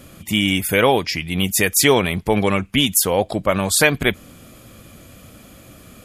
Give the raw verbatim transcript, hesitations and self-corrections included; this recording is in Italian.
feroci di iniziazione impongono il pizzo, occupano sempre